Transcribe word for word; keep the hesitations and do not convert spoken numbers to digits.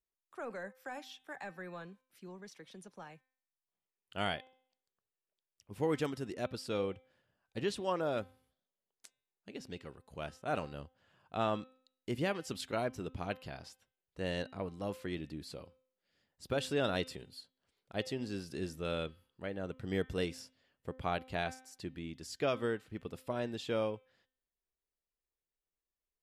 Kroger, fresh for everyone. Fuel restrictions apply. All right. Before we jump into the episode, I just want to, I guess, make a request. I don't know. Um, if you haven't subscribed to the podcast, then I would love for you to do so, especially on iTunes. iTunes is, is the right now the premier place for podcasts to be discovered, for people to find the show.